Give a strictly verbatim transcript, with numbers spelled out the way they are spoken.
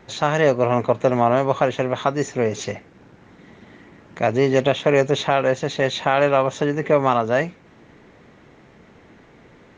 সাহারিও গ্রহণ করতেন মর্মে বুখারী শরীফে হাদিস রয়েছে। কাজেই যেটা শরীয়তে ছাড় রয়েছে সেই ছাড়ের অবস্থা যদি কেউ মারা যায়